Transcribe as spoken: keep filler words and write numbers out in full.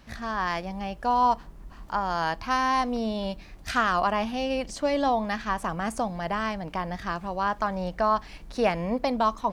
ค่ะยังไงก็เอ่อถ้ามีข่าวอะไรให้ช่วยลงนะคะสามารถส่งมาได้เหมือนกันนะคะเพราะว่าตอนนี้ก็เขียนเป็นบล็อกของ